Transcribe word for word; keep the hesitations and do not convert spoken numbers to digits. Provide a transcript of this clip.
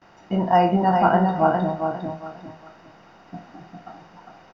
in eigener Verantwortung.